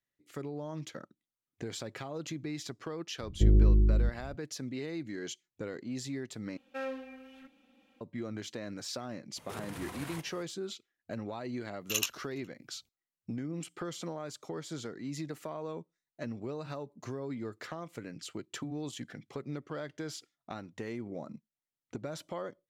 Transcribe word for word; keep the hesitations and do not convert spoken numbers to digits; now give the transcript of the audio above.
for the long term. Their psychology-based approach helps you build better habits and behaviors that are easier to maintain. Help you understand the science behind your eating choices and why you have those cravings. Noom's personalized courses are easy to follow and will help grow your confidence with tools you can put into practice on day one. The best part?